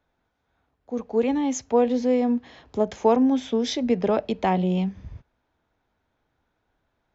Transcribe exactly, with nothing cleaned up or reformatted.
куркурина используем платформу суши бедро италии